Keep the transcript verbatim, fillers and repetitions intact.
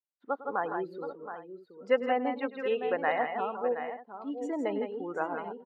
وقت مایوس ہوا جب میں نے جو کیک بنایا تھا وہ ٹھیک سے نہیں پھول رہا تھا۔